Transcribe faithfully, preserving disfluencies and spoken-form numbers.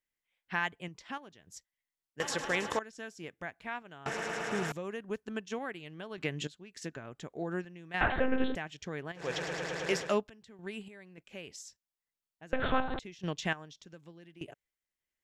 had intelligence that Supreme Court Associate Brett Kavanaugh, who voted with the majority in Milligan just weeks ago to order the new map statutory language, is open to rehearing the case as a constitutional challenge to the validity of